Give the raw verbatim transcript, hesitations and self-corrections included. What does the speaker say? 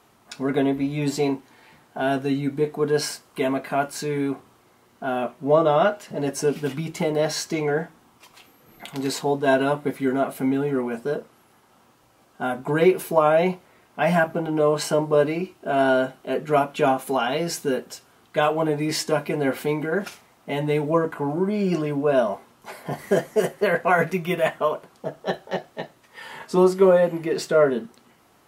We're going to be using uh, the ubiquitous Gamakatsu uh, one aught, and it's a, the B ten S Stinger. I'll just hold that up if you're not familiar with it. Uh, great fly. I happen to know somebody uh, at Drop Jaw Flies that got one of these stuck in their finger, and they work really well. They're hard to get out. So let's go ahead and get started.